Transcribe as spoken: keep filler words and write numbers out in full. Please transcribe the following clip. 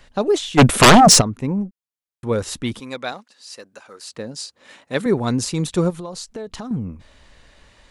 "I wish you'd find something worth speaking about," said the hostess. "Everyone seems to have lost their tongue."